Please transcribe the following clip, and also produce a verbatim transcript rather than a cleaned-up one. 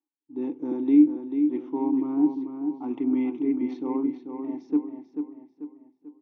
The early reformers ultimately dissolved as a